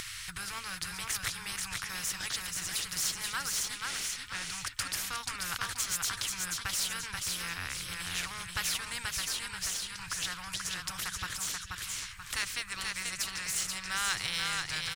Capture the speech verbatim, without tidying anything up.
J'ai besoin de, de m'exprimer, donc euh, c'est vrai que j'ai fait des études de cinéma aussi, euh, donc toute forme artistique me passionne et, euh, et les gens passionnés m'apassionnent aussi, donc j'avais envie de, d'en faire partie. Tu as fait donc, des études de cinéma et de,